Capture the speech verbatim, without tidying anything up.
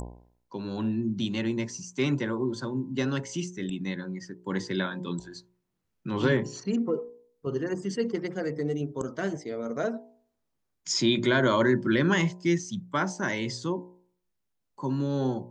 como un dinero inexistente, algo, o sea, un- ya no existe el dinero en ese, por ese lado entonces. No sé. Sí, po- podría decirse que deja de tener importancia, ¿verdad? Sí, claro, ahora el problema es que si pasa eso, ¿cómo?